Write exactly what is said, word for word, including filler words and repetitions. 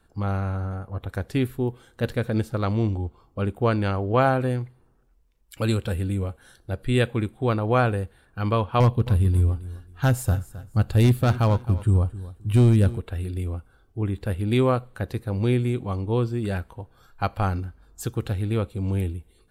ma watakatifu katika kanisa la Mungu walikuwa na wale waliotahiliwa na pia kulikuwa na wale ambao hawakutahiliwa. Hasa mataifa hawakujua juu ya kutahiliwa. Ulitahiliwa katika mwili wa ngozi yako? Hapana, sikutahiliwa kimwili.